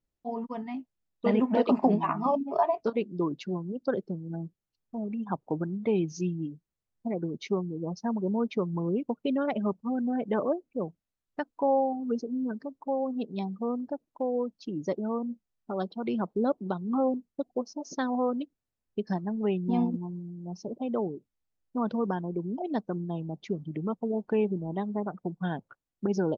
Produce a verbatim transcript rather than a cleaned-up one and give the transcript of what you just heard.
Ồ luôn đấy. Tôi Lần định lúc đấy tôi định còn khủng hoảng hơn nữa đấy. tôi định đổi trường ý, tôi lại tưởng là "Ồ, đi học có vấn đề gì, hay là đổi trường để nó sang một cái môi trường mới có khi nó lại hợp hơn, nó lại đỡ ấy. Kiểu các cô ví dụ như là các cô nhẹ nhàng hơn, các cô chỉ dạy hơn, hoặc là cho đi học lớp vắng hơn, các cô sát sao hơn ý, thì khả năng về nhà Nhưng nó, nó sẽ thay đổi. Nhưng mà thôi bà nói đúng đấy, là tầm này mà chuyển thì đúng là không ok, vì nó đang giai đoạn khủng hoảng. Bây giờ lại